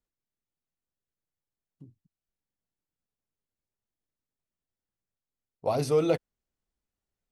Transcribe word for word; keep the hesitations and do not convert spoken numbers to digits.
وعايز اقول لك